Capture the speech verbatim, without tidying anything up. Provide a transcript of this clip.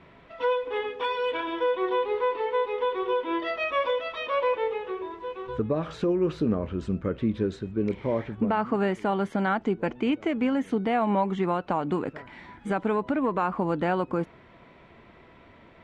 Bachove solo sonate i partite bile su deo mog života oduvek. Zapravo prvo Bachovo delo koje